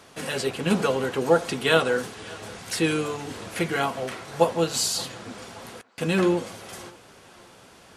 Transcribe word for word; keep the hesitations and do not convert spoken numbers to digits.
as a canoe builder to work together to figure out, well, what was canoe